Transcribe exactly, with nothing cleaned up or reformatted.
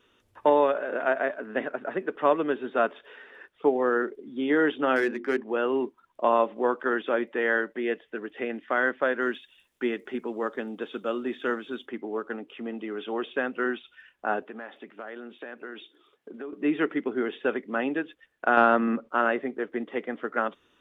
Oh, I, I, I think the problem is is that for years now, the goodwill of workers out there, be it the retained firefighters, be it people working in disability services, people working in community resource centres, uh, domestic violence centres, th- these are people who are civic-minded, um, and I think they've been taken for granted